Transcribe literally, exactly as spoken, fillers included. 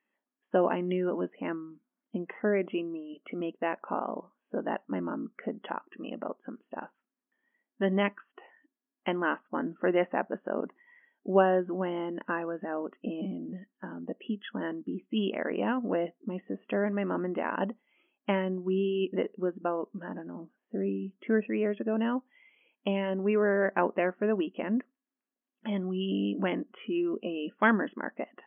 So I knew it was him encouraging me to make that call so that my mom could talk to me about some stuff. The next and last one for this episode was when I was out in um, the Peachland, B C area with my sister and my mom and dad. And we, it was about, I don't know, three, two or three years ago now. And we were out there for the weekend. And we went to a farmer's market.